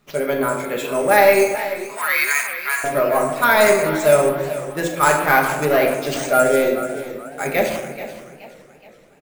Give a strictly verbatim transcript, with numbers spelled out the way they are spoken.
sort of a non-traditional way for a long time, and so this podcast we like just started, I guess,